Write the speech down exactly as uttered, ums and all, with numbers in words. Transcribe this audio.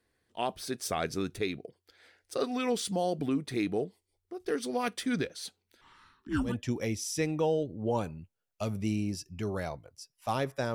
opposite sides of the table. It's a little small blue table, but there's a lot to this. Went to a single one of these derailments. five thousand